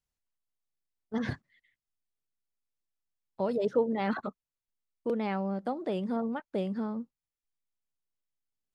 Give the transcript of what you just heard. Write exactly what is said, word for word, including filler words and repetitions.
Ủa vậy khu nào khu nào tốn tiền hơn, mắc tiền hơn?